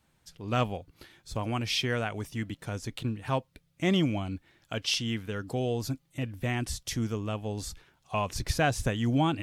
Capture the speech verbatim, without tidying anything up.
level. So I want to share that with you because it can help anyone achieve their goals and advance to the levels of success that you want